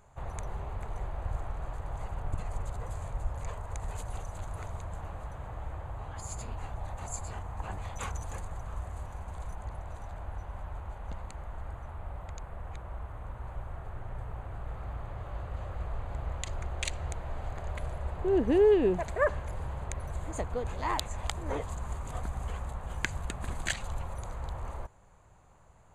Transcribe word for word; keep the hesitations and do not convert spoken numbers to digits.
Woohoo! That's a good lad.